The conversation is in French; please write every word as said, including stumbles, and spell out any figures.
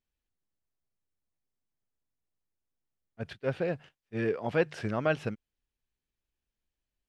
Ah, tout à fait. Et en fait, c'est normal, ça.